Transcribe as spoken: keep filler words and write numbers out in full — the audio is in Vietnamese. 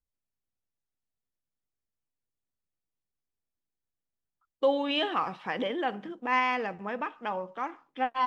Tôi á, họ phải đến lần thứ ba là mới bắt đầu có ra